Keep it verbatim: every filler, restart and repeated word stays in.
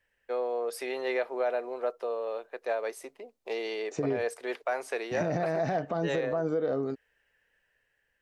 Yo, si bien llegué a jugar algún rato G T A Vice City y poner a Sí. escribir Panzer y ya, Panzer, llegué- Panzer.